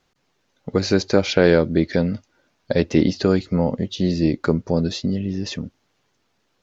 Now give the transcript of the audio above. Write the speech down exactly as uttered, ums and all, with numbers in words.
Worcestershire Beacon a été historiquement utilisé comme point de signalisation.